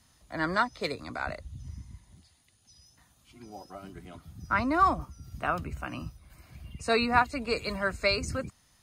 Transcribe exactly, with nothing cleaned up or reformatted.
And I'm not kidding about it. She can walk right under him. I know. That would be funny. So you have to get in her face with